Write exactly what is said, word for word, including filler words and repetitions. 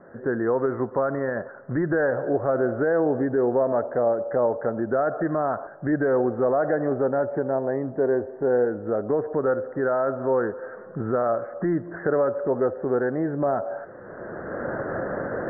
Ove županije vide u ha de zeu, vide u vama kao, kao kandidatima, vide u zalaganju za nacionalne interese, za gospodarski razvoj, za štit hrvatskog suverenizma.